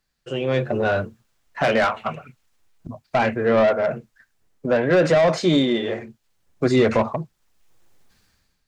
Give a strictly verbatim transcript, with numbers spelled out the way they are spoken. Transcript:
是因为可能太凉了嘛，饭是热的，冷热交替估计也不好。